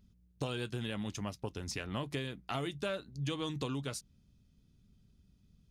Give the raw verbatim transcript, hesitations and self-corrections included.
todavía tendría mucho más potencial, ¿no? Que ahorita yo veo un Toluca